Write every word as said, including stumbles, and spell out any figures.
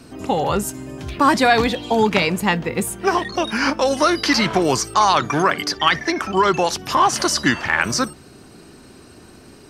Paws. Bajo, I wish all games had this. Although kitty paws are great, I think robots pasta scoop hands are